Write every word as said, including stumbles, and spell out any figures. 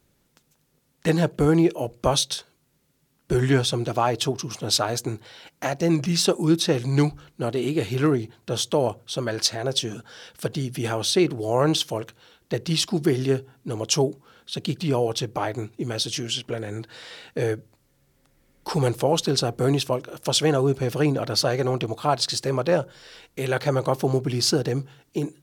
Den her Bernie or bust bølge, som der var i to tusind og seksten, er den lige så udtalt nu, når det ikke er Hillary, der står som alternativet. Fordi vi har jo set Warrens folk, da de skulle vælge nummer to, så gik de over til Biden i Massachusetts blandt andet. Øh, kunne man forestille sig, at Bernies folk forsvinder ud i periferien, og der så ikke er nogen demokratiske stemmer der? Eller kan man godt få mobiliseret dem ind